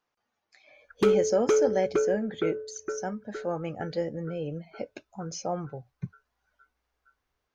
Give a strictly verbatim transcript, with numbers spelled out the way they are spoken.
He has also led his own groups, some performing under the name Hip Ensemble.